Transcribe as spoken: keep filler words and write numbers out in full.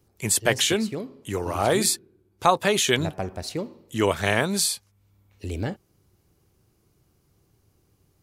Inspection, your eyes. Palpation, la palpation, your hands. Les mains.